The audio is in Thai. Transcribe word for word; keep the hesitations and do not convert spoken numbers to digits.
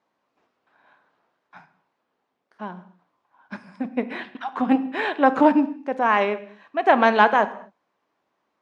ค่ะ เราควร เราควรกระจาย ไม่ แต่มันแล้วแต่